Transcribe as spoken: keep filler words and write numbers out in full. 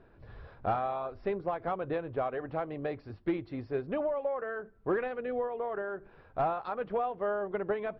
Uh, seems like Ahmadinejad, every time he makes a speech, he says, New World Order, we're going to have a New World Order. Uh, I'm a twelver, I'm going to bring up